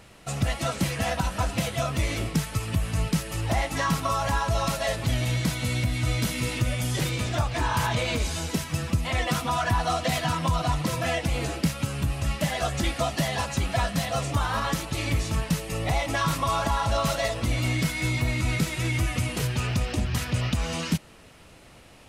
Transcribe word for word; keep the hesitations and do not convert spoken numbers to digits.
Precios y rebajas que yo vi, enamorado de ti. Y yo caí, enamorado de la moda juvenil, de los chicos, de las chicas, de los maniquís, enamorado de ti.